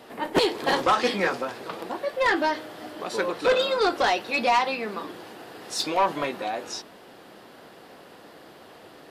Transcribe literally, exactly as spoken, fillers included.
Bakit nga ba? Bakit nga ba? Masagot lang. What do you look like? Your dad or your mom? It's more of my dad's.